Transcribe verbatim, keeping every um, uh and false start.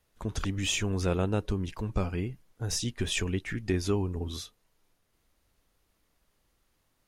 Contributions à l'anatomie comparée ainsi que sur l'étude des zoonoses.